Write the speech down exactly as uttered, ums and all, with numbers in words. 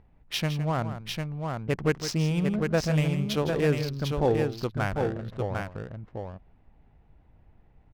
Section one. one. It would seem it would that an angel is composed of matter and form.